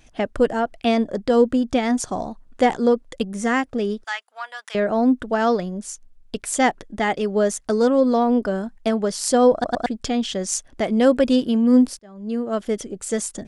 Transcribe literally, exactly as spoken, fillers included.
had put up an adobe dance hall that looked exactly like one of their own dwellings, except that it was a little longer and was so unpretentious that nobody in Moonstone knew of its existence.